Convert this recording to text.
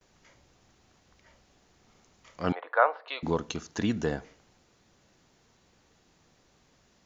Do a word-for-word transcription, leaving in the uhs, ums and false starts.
американские горки в три дэ